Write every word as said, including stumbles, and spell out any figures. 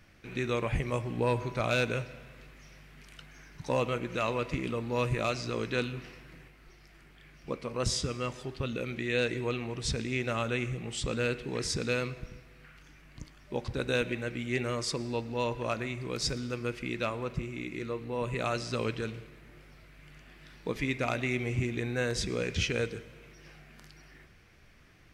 رحمه الله تعالى قام بالدعوة إلى الله عز وجل وترسم خطى الأنبياء والمرسلين عليهم الصلاة والسلام، واقتدى بنبينا صلى الله عليه وسلم في دعوته إلى الله عز وجل وفي تعليمه للناس وإرشاده.